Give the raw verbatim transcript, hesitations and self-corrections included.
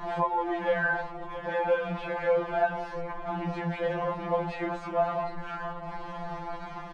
Follow me there, and then check out that YouTube channel if you want to as well.